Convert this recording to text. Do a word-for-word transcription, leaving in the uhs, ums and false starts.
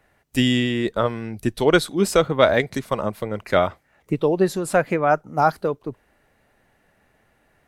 Die, ähm, die Todesursache war eigentlich von Anfang an klar? Die Todesursache war nach der Obduktion